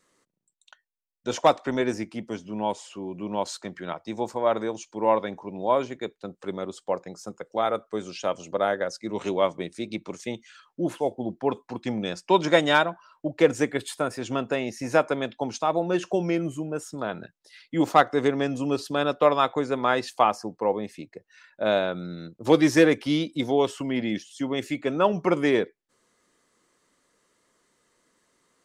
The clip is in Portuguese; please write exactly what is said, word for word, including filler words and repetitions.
das quatro primeiras equipas do nosso, do nosso campeonato. E vou falar deles por ordem cronológica. Portanto, primeiro o Sporting Santa Clara, depois o Chaves Braga, a seguir o Rio Ave Benfica e, por fim, o Flóculo Porto Portimonense. Todos ganharam, o que quer dizer que as distâncias mantêm-se exatamente como estavam, mas com menos uma semana. E o facto de haver menos uma semana torna a coisa mais fácil para o Benfica. Um, vou dizer aqui, e vou assumir isto, se o Benfica não perder